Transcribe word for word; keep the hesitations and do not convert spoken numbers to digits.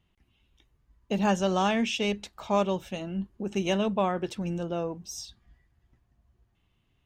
It has a lyre-shaped caudal fin with a yellow bar between the lobes.